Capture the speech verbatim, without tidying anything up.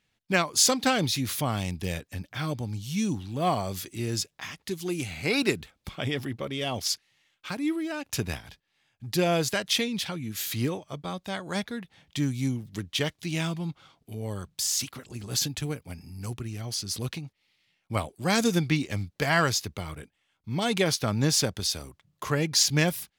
Now, sometimes you find that an album you love is actively hated by everybody else. How do you react to that? Does that change how you feel about that record? Do you reject the album or secretly listen to it when nobody else is looking? Well, rather than be embarrassed about it, my guest on this episode, Craig Smith,